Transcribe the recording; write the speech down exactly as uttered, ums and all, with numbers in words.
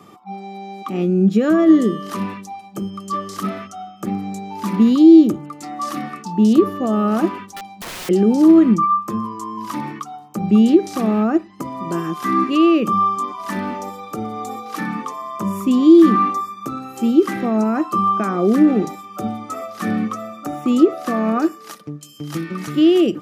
angel. B. B for balloon. B for basket. C. C for cow. C for cake.